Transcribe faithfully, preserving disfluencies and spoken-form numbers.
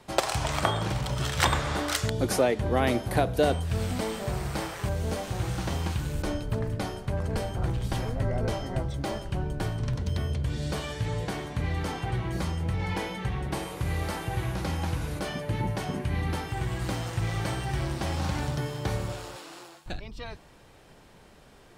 Looks like Ryan cupped up. I got it. I got some more. Inches.